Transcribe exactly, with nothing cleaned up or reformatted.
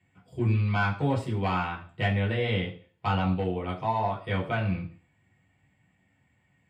คุณมาโกซิวาแดเนียเล่ปาลัมโบแล้วก็เอลเฟน